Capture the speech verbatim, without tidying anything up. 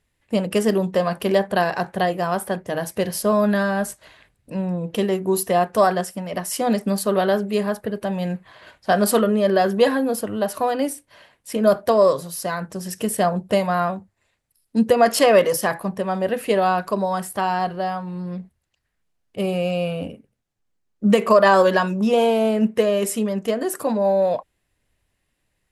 Tiene que ser un tema que le atra- atraiga bastante a las personas, mm, que les guste a todas las generaciones, no solo a las viejas, pero también, o sea, no solo ni a las viejas, no solo a las jóvenes, sino a todos, o sea, entonces que sea un tema, un tema chévere, o sea, con tema me refiero a cómo va a estar am, eh, decorado el ambiente, si me entiendes, como